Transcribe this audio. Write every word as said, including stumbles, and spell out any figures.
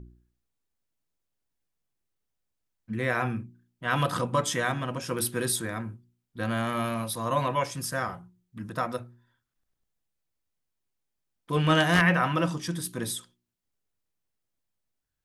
ليه يا عم؟ يا عم ما تخبطش يا عم، انا بشرب اسبريسو يا عم. ده انا سهران اربعة وعشرين ساعة بالبتاع ده. طول ما انا قاعد عمال اخد شوت اسبريسو.